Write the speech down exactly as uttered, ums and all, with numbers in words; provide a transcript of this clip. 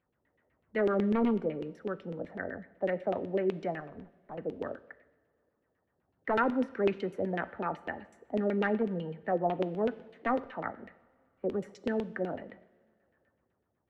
There were many days working with her that I felt weighed down by the work. God was gracious in that process and reminded me that while the work felt hard, it was still good.